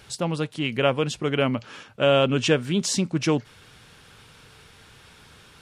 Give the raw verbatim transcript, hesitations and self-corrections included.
Estamos aqui gravando esse programa uh, no dia vinte e cinco de outubro.